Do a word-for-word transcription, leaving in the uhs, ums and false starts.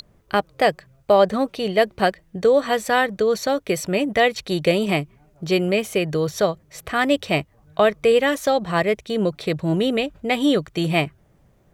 अब तक, पौधों की लगभग दो हजार दो सौ किस्में दर्ज की गई हैं, जिनमें से दो सौ स्थानिक हैं और तेरह सौ भारत की मुख्य भूमि में नहीं उगती हैं।